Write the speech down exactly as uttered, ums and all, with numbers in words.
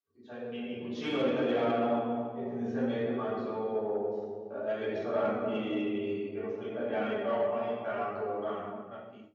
Cioè, mi, mi cucino l'italiano e tendenzialmente mangio eh, nei ristoranti che non sono italiani, però ogni tanto avrà una, una pizza.